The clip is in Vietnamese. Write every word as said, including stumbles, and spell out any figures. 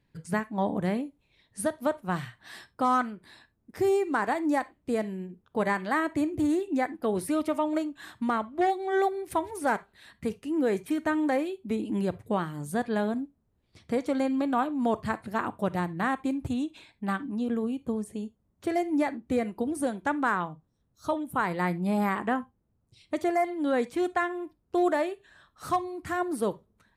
giác ngộ đấy, rất vất vả. Còn khi mà đã nhận tiền của đàn la tín thí, nhận cầu siêu cho vong linh mà buông lung phóng dật, thì cái người chư tăng đấy bị nghiệp quả rất lớn. Thế cho nên mới nói một hạt gạo của đàn la tín thí nặng như núi Tu Di. Cho nên nhận tiền cúng dường Tam Bảo không phải là nhẹ đâu. Thế cho nên người chư tăng tu đấy không tham dục,